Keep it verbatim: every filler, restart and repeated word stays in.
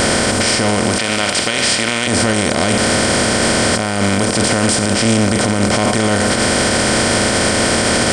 show it within that space, you know what I mean? It's very, I, um, with the terms of the gene becoming popular,